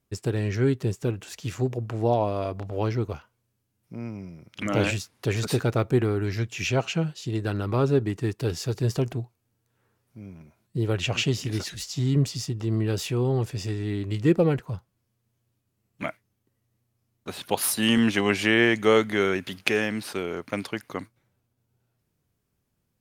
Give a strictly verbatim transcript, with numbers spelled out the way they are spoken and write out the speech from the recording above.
Tu installes un jeu, il t'installe tout ce qu'il faut pour pouvoir, heu, pour pouvoir jouer, quoi. Mmh, Tu as Ouais. juste tu as Ça, juste c'est qu'à taper le le jeu que tu cherches. S'il est dans la base, beh, tu tu ça t'installe tout. Mmh. Il va le chercher OK, s'il est ça sous Steam, si c'est de l'émulation, enfin c'est l'idée est pas mal, quoi. Ouais. Ça, c'est pour Steam, G O G, G O G, heu, Epic Games, heu, plein de trucs, quoi.